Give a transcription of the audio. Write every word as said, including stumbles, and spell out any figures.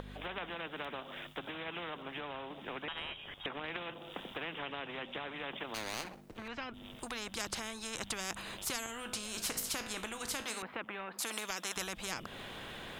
ဆက်ဆက်ပြောနေဆိုတော့တပည့်ရလို့တော့မပြောပါဘူးဟိုဒီဒီကွန်ရီတို့သတင်းဌာနတွေကကြားပြီးသားဖြစ်မှာပါမျိုးစောဥပဒေပြဋ္ဌာန်းရေးအတွက်ဆရာတော်တို့ဒီအချက်ပြင်ဘလို့အချက်တွေကိုဆက်ပြီးတော့ဆွေးနွေးပါသေးတယ်လေဖေ